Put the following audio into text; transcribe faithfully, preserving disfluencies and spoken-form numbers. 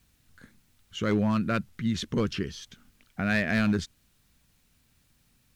So I want that piece purchased. And I, I understand